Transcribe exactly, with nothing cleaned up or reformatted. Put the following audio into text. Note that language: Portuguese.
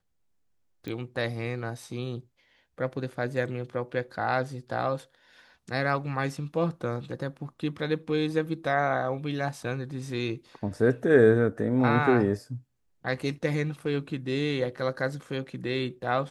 ter um terreno assim para poder fazer a minha própria casa e tal. Era algo mais importante, até porque para depois evitar a humilhação de dizer, Com certeza, tem muito ah, isso. aquele terreno foi eu que dei, aquela casa foi eu que dei e tal.